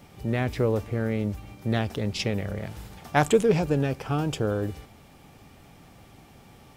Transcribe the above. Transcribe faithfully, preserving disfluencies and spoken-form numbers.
natural appearing neck and chin area. After they have the neck contoured,